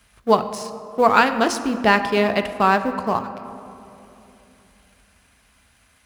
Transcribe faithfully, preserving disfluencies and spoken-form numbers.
What? For I must be back here at five o'clock.